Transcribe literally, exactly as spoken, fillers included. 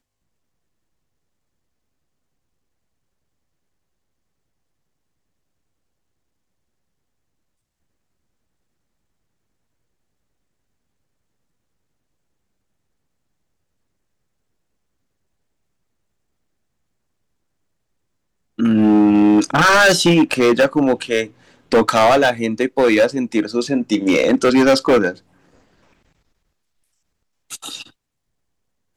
Mm, ah, sí, que ella como que tocaba a la gente y podía sentir sus sentimientos y esas cosas.